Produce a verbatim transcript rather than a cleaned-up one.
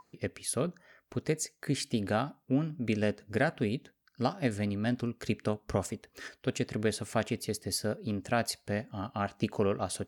episod, puteți câștiga un bilet gratuit la evenimentul Crypto Profit. Tot ce trebuie să faceți este să intrați pe articolul asociat